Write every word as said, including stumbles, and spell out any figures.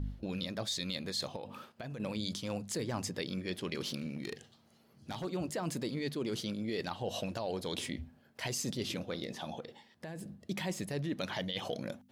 五年到十年的时候，坂本龙一已经用这样子的音乐做流行音乐，然后用这样子的音乐做流行音乐，然后红到欧洲去开世界巡回演唱会。但是一开始在日本还没红了，